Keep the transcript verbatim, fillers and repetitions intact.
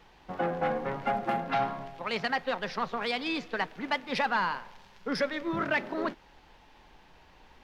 Pour les amateurs de chansons réalistes, la plus belle des Javas, je vais vous raconter...